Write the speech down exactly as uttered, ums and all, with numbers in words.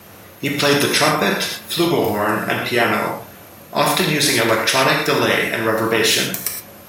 He played the trumpet, flugelhorn, and piano, often using electronic delay and reverberation.